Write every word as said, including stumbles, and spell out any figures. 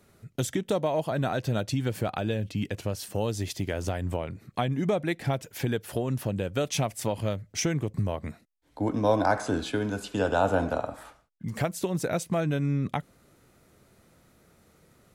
Es gibt aber auch eine Alternative für alle, die etwas vorsichtiger sein wollen. Einen Überblick hat Philipp Frohn von der Wirtschaftswoche. Schönen guten Morgen. Guten Morgen, Axel. Schön, dass ich wieder da sein darf. Kannst du uns erstmal einen Ak-